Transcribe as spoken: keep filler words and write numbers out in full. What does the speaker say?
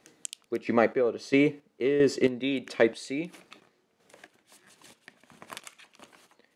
which you might be able to see is indeed Type C.